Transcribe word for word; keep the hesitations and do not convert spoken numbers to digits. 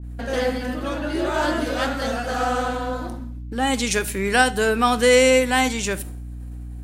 Lundi je fus la demander, lundi je